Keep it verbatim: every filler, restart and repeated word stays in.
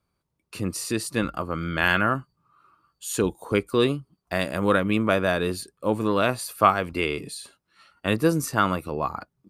consistent of a manner so quickly. And, and what I mean by that is over the last five days, and it doesn't sound like a lot,